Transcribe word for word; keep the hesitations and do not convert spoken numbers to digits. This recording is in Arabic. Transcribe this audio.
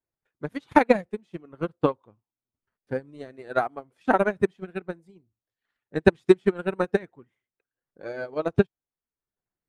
ما فيش حاجة هتمشي من غير طاقة، فاهمني؟ يعني لأ ما فيش عربية هتمشي من غير بنزين، أنت مش هتمشي من غير ما تاكل آآ ولا تش